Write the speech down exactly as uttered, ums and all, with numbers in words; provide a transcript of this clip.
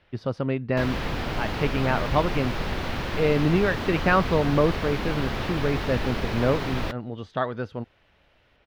You saw so many Dems uh, taking out Republicans. In the New York City Council, most races, and there's two races I think to note, and, and we'll just start with this one.